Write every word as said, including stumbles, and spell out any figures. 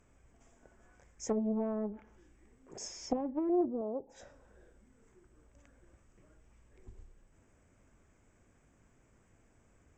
So you have seven volts